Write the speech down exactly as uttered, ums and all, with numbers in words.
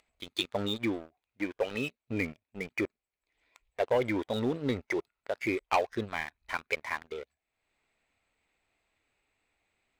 จริงๆตรงนี้อยู่อยู่ตรงนี้หนึ่ง หนึ่งจุดแล้วก็อยู่ตรงนู้นหนึ่งจุดก็คือเอาขึ้นมาทำเป็นทางเดิน